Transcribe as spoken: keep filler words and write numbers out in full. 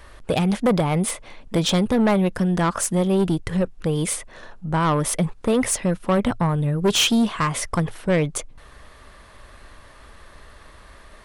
At the end of the dance, the gentleman reconducts the lady to her place, bows, and thanks her for the honor which she has conferred.